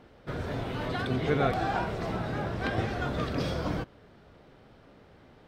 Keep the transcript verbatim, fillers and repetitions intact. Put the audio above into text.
どれだけ